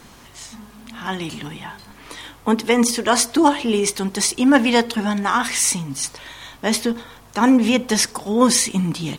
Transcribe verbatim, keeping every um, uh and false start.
Halleluja. Und wenn du das durchliest und das immer wieder drüber nachsinnst, weißt du, dann wird das groß in dir.